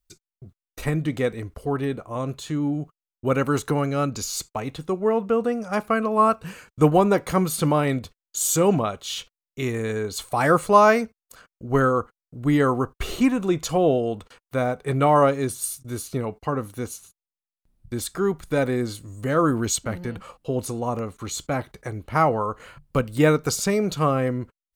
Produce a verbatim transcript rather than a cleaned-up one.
tend to get imported onto whatever's going on despite the world building, I find a lot. The one that comes to mind so much is Firefly, where we are repeatedly told that Inara is this, you know, part of this this group that is very respected, mm-hmm. holds a lot of respect and power, but yet at the same time,